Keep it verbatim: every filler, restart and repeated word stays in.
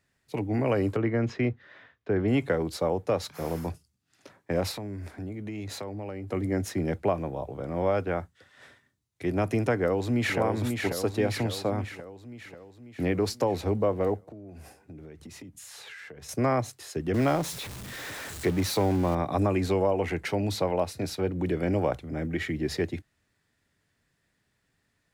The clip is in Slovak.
K umelej inteligencii to je vynikajúca otázka, lebo ja som nikdy sa umelej inteligencii neplánoval venovať a keď nad tým tak rozmýšľam, v podstate ja som sa nedostal zhruba v roku dvetisícšestnásť sedemnásť, kedy som analyzoval, že čomu sa vlastne svet bude venovať v najbližších desiatich